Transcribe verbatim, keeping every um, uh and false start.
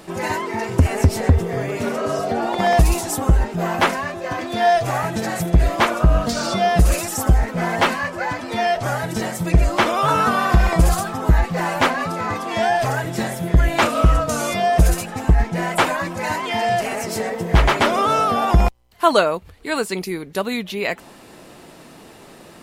Hello, you're listening to W G X.